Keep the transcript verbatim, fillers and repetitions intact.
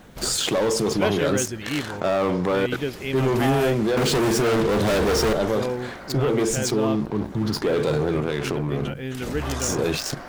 das Schlauste, was du machen kannst. Ähm, weil Immobilien wertständig sind und halt, dass halt einfach super Investitionen und gutes Geld da hin und her geschoben wird. Das ist echt